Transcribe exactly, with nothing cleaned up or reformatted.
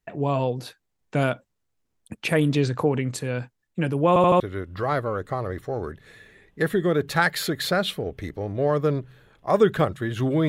world that changes according to, you know, the world. To drive our economy forward. If you're going to tax successful people more than other countries, we